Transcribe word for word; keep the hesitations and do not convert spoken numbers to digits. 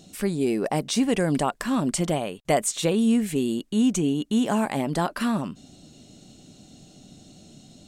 for you at Juvederm dot com today. That's J U V E D E R M dot com.